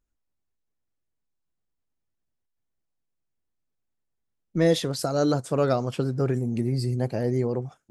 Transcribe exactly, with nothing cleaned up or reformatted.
ماشي، بس على الاقل هتفرج على ماتشات الدوري الانجليزي هناك عادي واروح